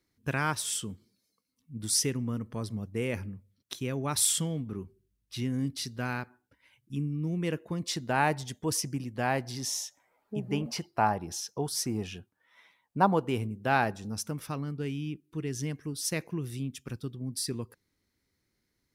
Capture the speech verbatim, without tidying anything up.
traço do ser humano pós-moderno, que é o assombro diante da inúmera quantidade de possibilidades uhum. identitárias. Ou seja, na modernidade, nós estamos falando aí, por exemplo, século vinte, para todo mundo se localizar.